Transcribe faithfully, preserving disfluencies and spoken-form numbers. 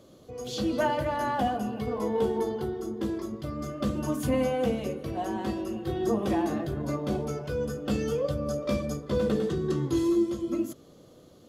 비바람도 무색한 거라도